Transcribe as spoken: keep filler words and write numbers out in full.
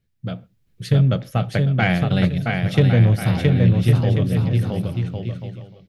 แบบเช่นแบบสัตว์แปลกๆอะไรอย่างเงี้ยเช่นไดโนเสาร์เช่นไดโนเสาร์อะไรที่เขาแบบที่เขาแบบ